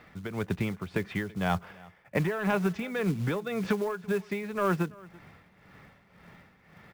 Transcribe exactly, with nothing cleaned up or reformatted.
He's been with the team for six years now. And Darren, has the team been building towards this season, or is it